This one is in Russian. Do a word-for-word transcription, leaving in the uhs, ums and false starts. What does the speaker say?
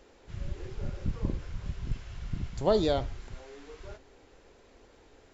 твоя